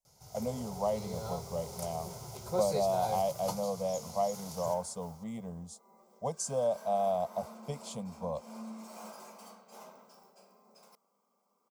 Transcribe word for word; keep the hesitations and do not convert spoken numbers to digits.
I know you're writing yeah. a book right now, but uh, I, I know that writers are also readers. What's a, a, a fiction book